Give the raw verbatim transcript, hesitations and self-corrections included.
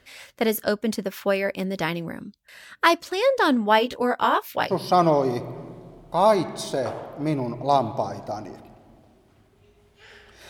that is open to the foyer in the dining room. I planned on white or off-white. Jeesus sanoi, kaitse minun lampaitani.